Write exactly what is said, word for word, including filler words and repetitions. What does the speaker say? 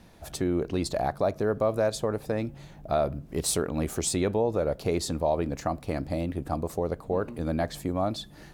to at least act like they're above that sort of thing. Uh, it's certainly foreseeable that a case involving the Trump campaign could come before the court in the next few months.